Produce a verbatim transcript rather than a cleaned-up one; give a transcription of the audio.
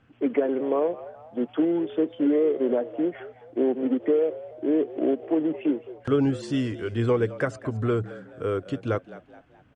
également de tout ce qui est relatif aux militaires et aux policiers. L'ONUCI, disons les casques bleus, euh, quittent la